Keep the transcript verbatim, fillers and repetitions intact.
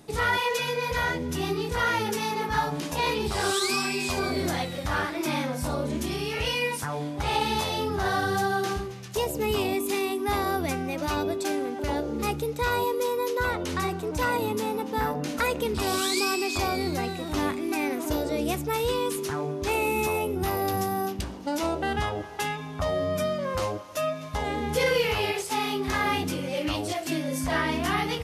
Tie him in a knot, can you tie him in a bow? Can you show him on your shoulder like a continental soldier? Do your ears hang low? Yes, my ears hang low and they wobble to and fro. I can tie him in a knot, I can tie him in a bow. I can throw him on my shoulder like a continental soldier. Yes, my ears hang low. Do your ears hang high? Do they reach up to the sky? Are they